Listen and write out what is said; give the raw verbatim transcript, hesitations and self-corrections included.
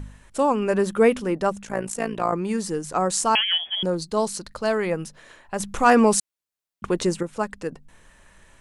Song that as greatly doth transcend our muses, our sighs, those dulcet clarions, as primal which is reflected.